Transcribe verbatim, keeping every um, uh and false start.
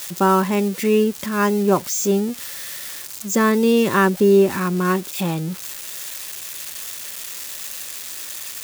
about Henry Tan Yoke Singh, Zainal Abidin Ahmad, and